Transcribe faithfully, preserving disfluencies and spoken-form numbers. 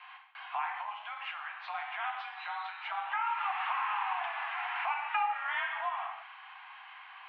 Michaels Dusher inside Johnson. Johnson shot. Got the foul! Another and one.